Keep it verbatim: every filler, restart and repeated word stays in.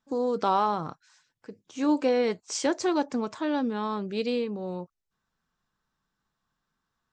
그 나 그 뉴욕에 지하철 같은 거 타려면 미리 뭐